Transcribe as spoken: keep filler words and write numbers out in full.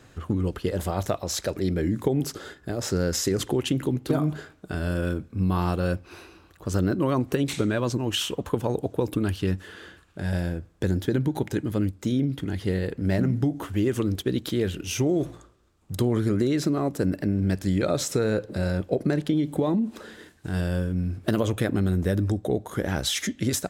Hoe op je ervaart dat als Kathleen bij u komt, hè, als ze salescoaching komt doen. Ja. Uh, maar uh, ik was daar net nog aan het denken, bij mij was het nog eens opgevallen, ook wel toen dat je uh, bij een tweede boek op het ritme van je team, toen dat je mijn boek weer voor de tweede keer zo doorgelezen had en, en met de juiste uh, opmerkingen kwam. Uh, en dat was ook met mijn derde boek ook. Ja, je staat